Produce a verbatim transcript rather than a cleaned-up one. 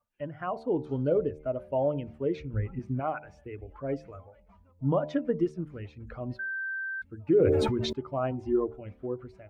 And households will notice that a falling inflation rate is not a stable price level. Much of the disinflation comes for goods, which declined zero point four percent